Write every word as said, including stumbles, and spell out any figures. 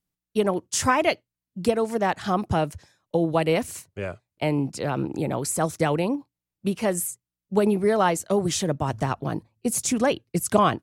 you know, try to get over that hump of, oh, what if? Yeah. And, um, you know, self-doubting. Because when you realize, oh, we should have bought that one, it's too late. It's gone.